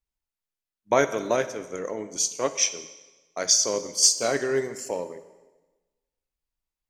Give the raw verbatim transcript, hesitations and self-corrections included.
By the light of their own destruction, I saw them staggering and falling.